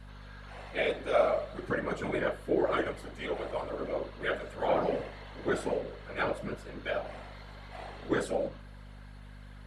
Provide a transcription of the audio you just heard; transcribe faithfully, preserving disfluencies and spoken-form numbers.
And uh, we pretty much only have four items to deal with on the remote. We have the throttle, whistle, announcements, and bell. Whistle